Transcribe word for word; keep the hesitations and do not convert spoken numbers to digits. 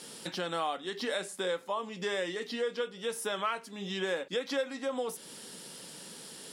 کنار، یکی استعفا میده، یکی یه جا دیگه سمت میگیره، یکی لیگ مس